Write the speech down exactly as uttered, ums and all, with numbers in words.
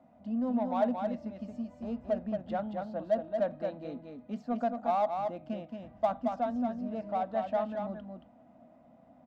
तीनों ममालिक में से किसी एक पर भी जंग मुसल्लत कर देंगे। इस वक्त आप देखें पाकिस्तानी वज़ीर ख़ारजा शाह महमूद